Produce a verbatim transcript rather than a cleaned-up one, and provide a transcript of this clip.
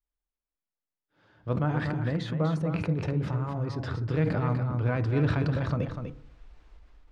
Wat mij eigenlijk het meest verbaast, denk ik, in dit hele verhaal is het gebrek aan bereidwilligheid om echt aan